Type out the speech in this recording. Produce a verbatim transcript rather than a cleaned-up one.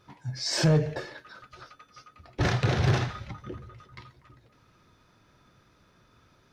sept,